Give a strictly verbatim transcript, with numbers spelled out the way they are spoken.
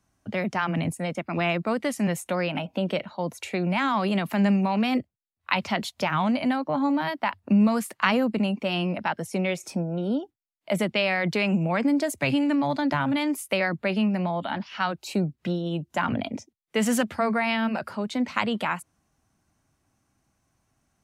their dominance in a different way. I wrote this in the story, and I think it holds true now. You know, from the moment I touched down in Oklahoma, that most eye-opening thing about the Sooners to me is that they are doing more than just breaking the mold on dominance. They are breaking the mold on how to be dominant. This is a program, a coach in Patty Gaskins,